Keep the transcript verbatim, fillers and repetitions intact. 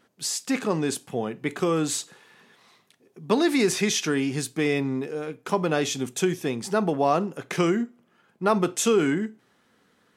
stick on this point because Bolivia's history has been a combination of two things. Number one, a coup. Number two,